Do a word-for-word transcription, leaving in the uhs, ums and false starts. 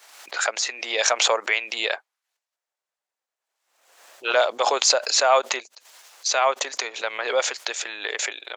خمسين دقيقة خمسة وأربعين دقيقة. لا باخد ساعة وتلت ساعة وتلت لما تبقى في في في